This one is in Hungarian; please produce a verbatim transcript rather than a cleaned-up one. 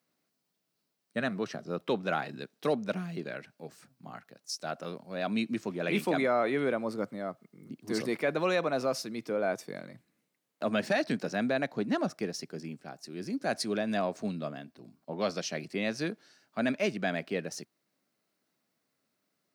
Ja nem, bocsánat, ez a top driver, top driver of markets. Tehát az, olyan, mi, mi fogja leginkább... Mi fogja jövőre mozgatni a tőzsdéket, de valójában ez az, hogy mitől lehet félni. Amely feltűnt az embernek, hogy nem azt kérdezik az infláció, hogy az infláció lenne a fundamentum, a gazdasági tényező, hanem egyben megkérdezik.